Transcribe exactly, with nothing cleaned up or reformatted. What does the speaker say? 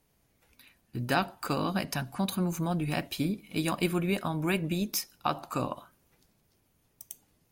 Le darkcore est un contre-mouvement du happy ayant évolué en breakbeat hardcore.